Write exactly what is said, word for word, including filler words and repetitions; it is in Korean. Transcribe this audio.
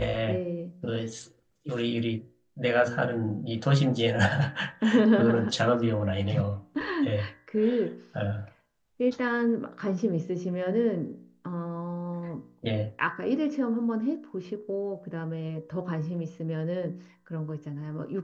네. 그 우리 우리 내가 사는 이 도심지에는 그거는 작업비용은 아니네요. 예. 그 어, 일단 관심 있으시면은 어 예. 아까 일일 체험 한번 해보시고 그다음에 더 관심 있으면은 그런 거 있잖아요. 뭐